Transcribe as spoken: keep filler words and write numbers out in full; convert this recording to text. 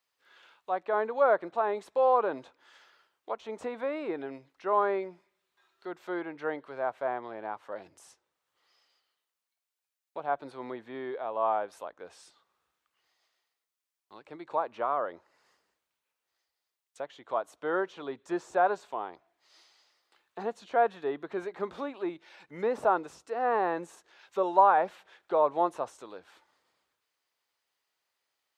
like going to work and playing sport and watching T V and enjoying good food and drink with our family and our friends. What happens when we view our lives like this? Well, it can be quite jarring. It's actually quite spiritually dissatisfying. And it's a tragedy because it completely misunderstands the life God wants us to live.